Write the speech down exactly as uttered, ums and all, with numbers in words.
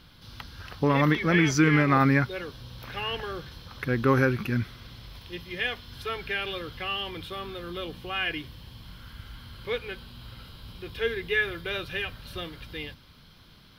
Hold on, let me let me zoom in on you. That are calmer. Okay, go ahead again. If you have some cattle that are calm and some that are a little flighty, putting the, the two together does help to some extent.